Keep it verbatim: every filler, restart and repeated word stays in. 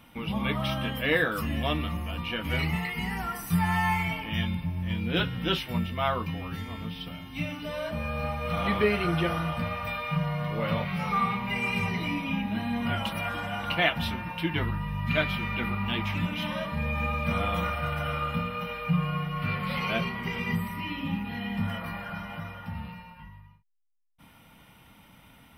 was Mixed in Air in London by Jeff Emmett. And and th this one's my recording on this side. Uh, you beat him, John. Well, cats of two different cats of different natures. Uh, that,